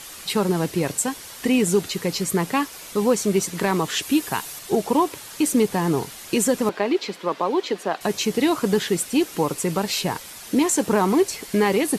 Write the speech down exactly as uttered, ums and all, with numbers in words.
черного перца, три зубчика чеснока, восемьдесят граммов шпика, укроп и сметану. Из этого количества получится от четырёх до шести порций борща. Мясо промыть, нарезать